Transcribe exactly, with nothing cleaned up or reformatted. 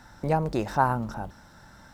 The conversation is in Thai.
ย่ำกี่ข้างครับ